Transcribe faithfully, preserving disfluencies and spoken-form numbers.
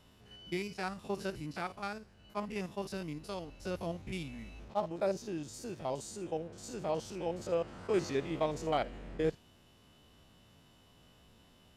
也影响候车停下宽，方便候车民众遮风避雨。它不但是四条四公四条四公车汇集的地方之外，也